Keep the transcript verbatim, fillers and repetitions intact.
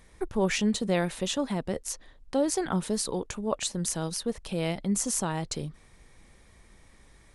In proportion to their official habits, those in office ought to watch themselves with care in society.